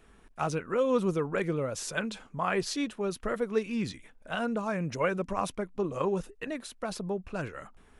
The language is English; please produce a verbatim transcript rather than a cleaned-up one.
As it rose with a regular ascent, my seat was perfectly easy, and I enjoyed the prospect below with inexpressible pleasure.